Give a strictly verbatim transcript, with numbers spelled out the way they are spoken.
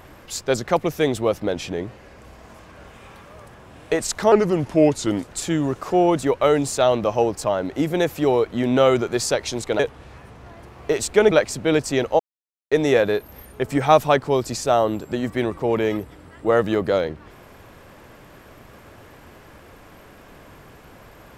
There's a couple of things worth mentioning. It's kind of important to record your own sound the whole time, even if you're, you know that this section's going to hit. It's going to flexibility and in the edit if you have high quality sound that you've been recording wherever you're going.